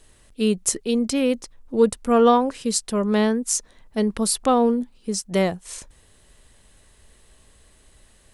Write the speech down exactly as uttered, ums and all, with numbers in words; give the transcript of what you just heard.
It indeed would prolong his torments and postpone his death.